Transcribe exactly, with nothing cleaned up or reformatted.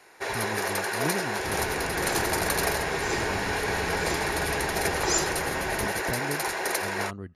independent and non-reductive.